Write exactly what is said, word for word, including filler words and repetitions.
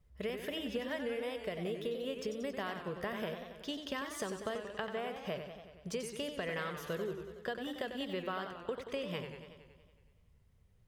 Referee यह निर्णय करने के लिए जिम्मेदार होता है कि क्या संपर्क अवैध है, जिसके परिणामस्वरूप कभी-कभी विवाद उठते हैं।